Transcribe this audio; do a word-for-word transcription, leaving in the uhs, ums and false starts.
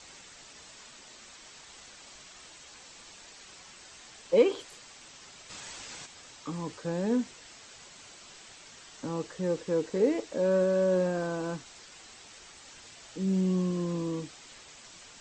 Echt? Okay. Okay, okay, okay. Äh, hm.